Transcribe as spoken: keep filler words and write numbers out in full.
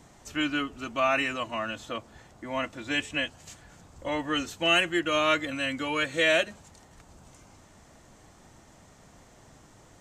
through the, the body of the harness. So you want to position it over the spine of your dog and then go ahead